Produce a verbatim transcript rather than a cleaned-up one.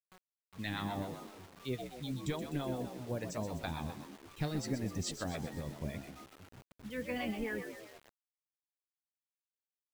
Now, if you don't know what it's all about, Kelly's going to describe it real quick. You're going to hear